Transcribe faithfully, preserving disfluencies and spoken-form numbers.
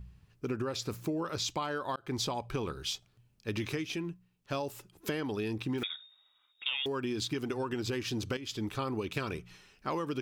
that address the four Aspire Arkansas pillars: education, health, family, and community. Authority is given to organizations based in Conway County. However, the